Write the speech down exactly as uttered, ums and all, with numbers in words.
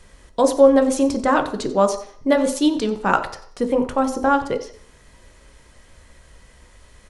Osborne never seemed to doubt that it was, never seemed, in fact, to think twice about it.